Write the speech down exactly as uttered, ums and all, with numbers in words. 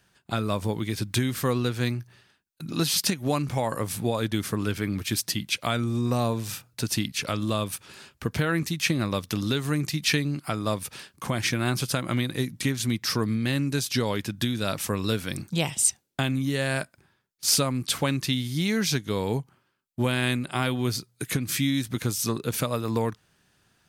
I love what we get to do for a living. Let's just take one part of what I do for a living, which is teach. I love to teach. I love preparing teaching. I love delivering teaching. I love question and answer time. I mean, it gives me tremendous joy to do that for a living. Yes. And yet, some twenty years ago, when I was confused because it felt like the Lord